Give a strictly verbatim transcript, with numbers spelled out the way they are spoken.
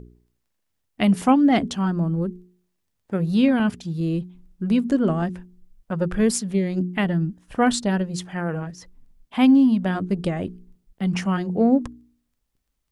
And from that time onward, for year after year, lived the life of a persevering Adam thrust out of his paradise, hanging about the gate and trying all